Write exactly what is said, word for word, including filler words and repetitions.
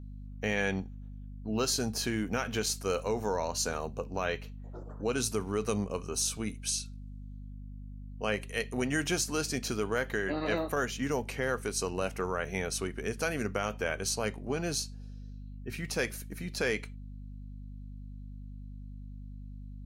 and listen to not just the overall sound, but like, what is the rhythm of the sweeps? Like, when you're just listening to the record, mm-hmm. at first, you don't care if it's a left or right hand sweep. It's not even about that. It's like, when is, if you take, if you take